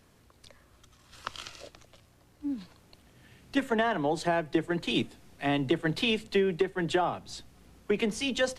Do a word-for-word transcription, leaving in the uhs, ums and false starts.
Hmm. Different animals have different teeth, and different teeth do different jobs. We can see just